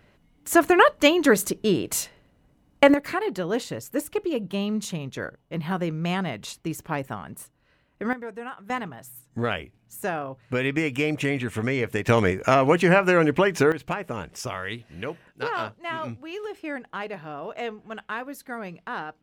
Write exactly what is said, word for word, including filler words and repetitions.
So if they're not dangerous to eat and they're kind of delicious, this could be a game changer in how they manage these pythons. And remember, they're not venomous. Right. So, but it'd be a game changer for me if they told me, uh, what you have there on your plate, sir, is python. Sorry. Nope. Well, uh-uh. now, Mm-mm. we live here in Idaho, and when I was growing up,